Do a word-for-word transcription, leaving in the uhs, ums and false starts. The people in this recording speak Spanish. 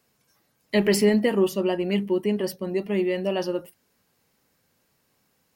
El presidente ruso Vladimir Putin respondió prohibiendo las adopciones.